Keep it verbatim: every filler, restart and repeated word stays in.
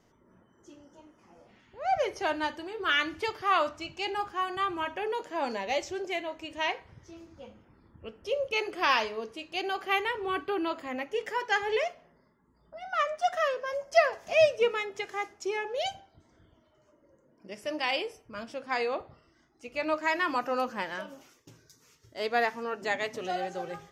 Chicken খাই। আরে সোনা তুমি মাংস খাও, চিকেনও খাও না, মটনও খাও না। গাই শুনছেন ও কি খায়? চিকেন। ও চিকেন খায়, ও চিকেনও খায় না, মটনও খায় না। কি খাও তাহলে? আমি মাংস খাই, মাংস। এই যে মাংস খাচ্ছি আমি। দেখছেন গাইস, মাংস খায় ও, চিকেনও খায় না, মটনও খায় না। এইবার এখন ওর জায়গায় চলে যাবে দৌড়ে।